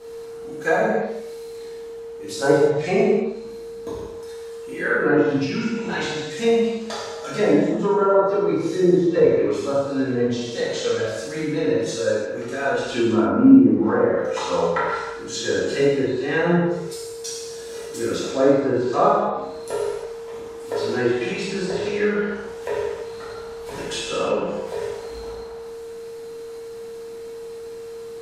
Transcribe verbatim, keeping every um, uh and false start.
Okay? It's nice and pink. Here, nice and juicy, nice and pink. Again, this was a relatively thin steak. It was less than an inch thick, so at three minutes, uh, we got us to uh, medium rare. So we're just going to take this down. We're going to slice this up. Some nice pieces here, like so.